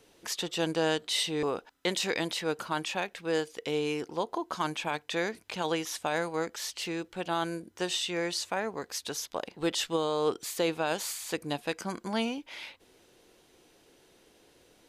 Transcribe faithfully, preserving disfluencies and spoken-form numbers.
Next agenda to enter into a contract with a local contractor, Kelly's Fireworks, to put on this year's fireworks display, which will save us significantly.